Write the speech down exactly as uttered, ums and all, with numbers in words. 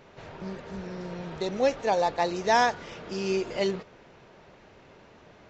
demuestra la calidad y el